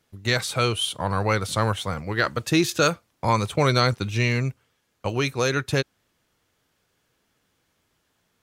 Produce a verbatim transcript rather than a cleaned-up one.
guest hosts on our way to SummerSlam. We got Batista on the twenty-ninth of June. A week later, Ted